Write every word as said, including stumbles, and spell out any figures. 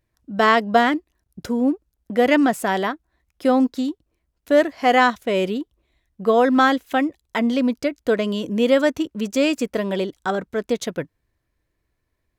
ബാഗ്ബാൻ, ധൂം, ഗരം മസാല, ക്യോൻ കി, ഫിർ Hera fairy, Golmaal fun unlimited തുടങ്ങി നിരവധി വിജയചിത്രങ്ങളിൽ അവർ പ്രത്യക്ഷപ്പെട്ടു.